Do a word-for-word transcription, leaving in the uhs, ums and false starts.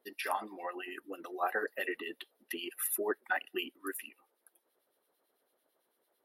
John Morley when the latter edited the "Fortnightly Review".